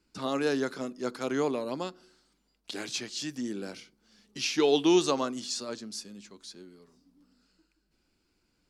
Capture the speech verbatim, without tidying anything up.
Tanrı'ya yakan, yakarıyorlar ama gerçekçi değiller. İşi olduğu zaman İsa'cığım seni çok seviyorum.